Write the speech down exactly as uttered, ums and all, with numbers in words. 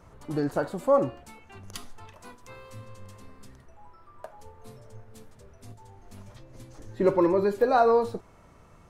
del saxofón. Si lo ponemos de este lado,